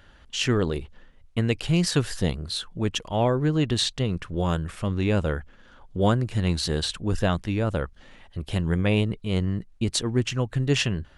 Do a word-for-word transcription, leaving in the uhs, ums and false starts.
Surely, in the case of things which are really distinct one from the other, one can exist without the other, and can remain in its original condition.